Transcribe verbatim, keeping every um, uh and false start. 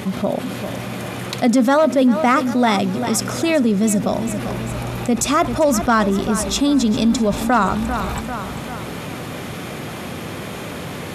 pole. A developing back leg is clearly visible. The tadpole's body is changing into a frog.